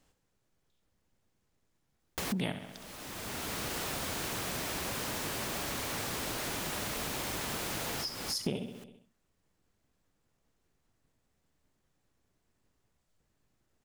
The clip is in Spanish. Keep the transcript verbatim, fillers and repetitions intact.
Bien. Sí.